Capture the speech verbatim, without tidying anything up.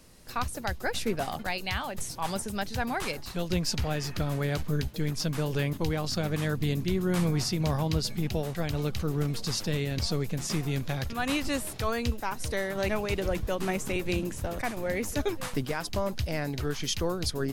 cost of our grocery bill. Right now, it's almost as much as our mortgage. Building supplies have gone way up. We're doing some building, but we also have an Airbnb room, and we see more homeless people trying to look for rooms to stay in, so we can see the impact. Money is just going faster, like no way to like build my savings, so it kind of worrisome. The gas pump and grocery store is where you